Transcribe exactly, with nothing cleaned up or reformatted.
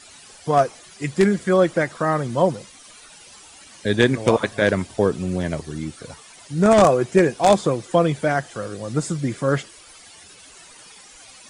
but it didn't feel like that crowning moment. It didn't feel like that important win over Yuka. No, it didn't. Also, funny fact for everyone, this is the first